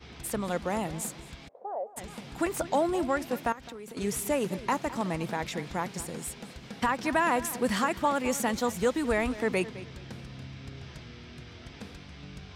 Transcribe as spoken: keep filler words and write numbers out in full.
similar brands. Quince only works with factories that use safe and ethical manufacturing practices. Pack your bags with high-quality essentials you'll be wearing for vacation.